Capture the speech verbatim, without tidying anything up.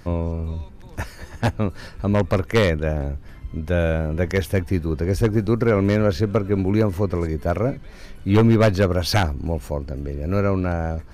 amb el perquè d'aquesta actitud. Aquesta actitud realment va ser perquè em volien fotre la guitarra i jo m'hi vaig abraçar molt fort amb ella. No era una,